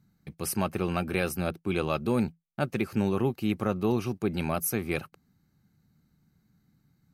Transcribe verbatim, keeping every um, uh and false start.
И посмотрел на грязную от пыли ладонь, отряхнул руки и продолжил подниматься вверх.